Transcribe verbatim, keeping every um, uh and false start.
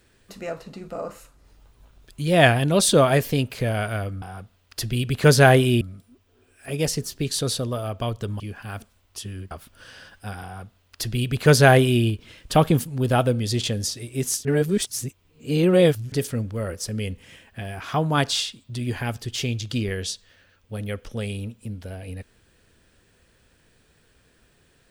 to be able to do both. Yeah, and also I think uh, um, uh, to be, because I I guess it speaks also about the you have to have uh, to be, because I talking with other musicians, it's revolutionary. Era of different words. I mean, uh, how much do you have to change gears when you're playing in the in a